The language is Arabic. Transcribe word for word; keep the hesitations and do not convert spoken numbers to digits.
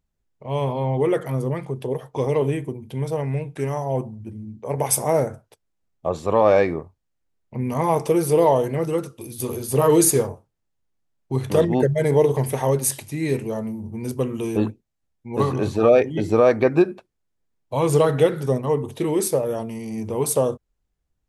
اه اه بقول لك انا زمان كنت بروح القاهره دي، كنت مثلا ممكن اقعد بالاربع ساعات. الزراعي، ايوه. ان اه على الطريق الزراعي، انما دلوقتي الز- الزراعي وسع واهتم مظبوط. كمان، برضه كان في حوادث كتير يعني بالنسبه الز- لمراقبه الزراعي الطريق. الزراعي اتجدد. اه زراعي جد ده عن اول بكتير، وسع يعني، ده وسع